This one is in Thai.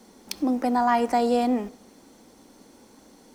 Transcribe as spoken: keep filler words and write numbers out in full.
มึงเป็นอะไรใจเย็น